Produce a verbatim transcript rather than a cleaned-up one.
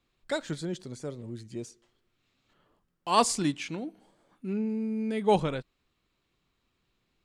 Как ще оцениш трансфер на Луис Диас? Аз лично не го харесвам.